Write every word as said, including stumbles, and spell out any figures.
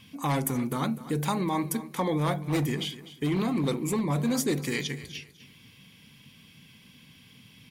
Ardından yatan mantık tam olarak nedir ve Yunanlıları uzun vadede nasıl etkileyecektir?